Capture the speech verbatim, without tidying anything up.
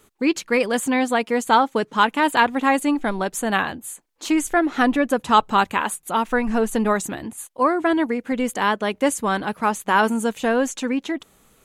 Reach great listeners like yourself with podcast advertising from Libsyn Ads. Choose from hundreds of top podcasts offering host endorsements, or run a reproduced ad like this one across thousands of shows to reach your